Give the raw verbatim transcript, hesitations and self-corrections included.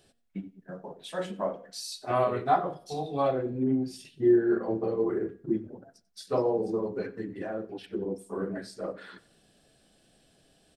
the airport construction projects. Uh, not a whole lot of news here, although if we stall a little bit, maybe Adam will show up for next stuff.